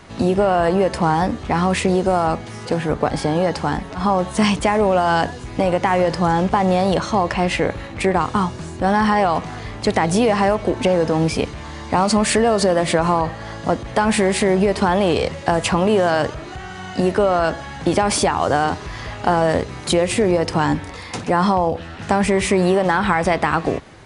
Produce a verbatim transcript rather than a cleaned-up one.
一个乐团，然后是一个就是管弦乐团，然后再加入了那个大乐团，半年以后开始知道啊、哦，原来还有就打击乐还有鼓这个东西。然后从十六岁的时候，我当时是乐团里呃成立了一个比较小的呃爵士乐团，然后当时是一个男孩在打鼓。